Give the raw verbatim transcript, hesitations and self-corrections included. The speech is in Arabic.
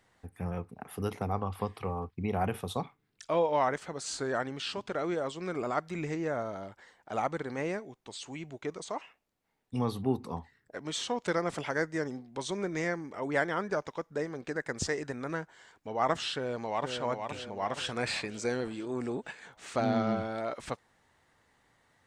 كان- فضلت العبها فتره كبيره، عارفها صح؟ اه اه عارفها، بس يعني مش شاطر قوي. اظن الالعاب دي اللي هي العاب الرماية والتصويب وكده، صح؟ مظبوط اه. مش شاطر انا في الحاجات دي، يعني بظن ان هي، او يعني عندي اعتقاد دايما كده كان سائد ان انا ما بعرفش ما بعرفش اوجه، ما بعرفش انشن زي ما بيقولوا. ف امم. ف